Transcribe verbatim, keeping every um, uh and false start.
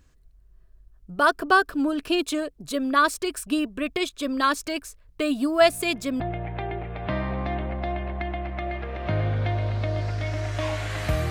बक्ख बक्ख मुल्खें च, जिमनास्टिक्स गी ब्रिटिश जिमनास्टिक्स ते यूऐस्सए जिम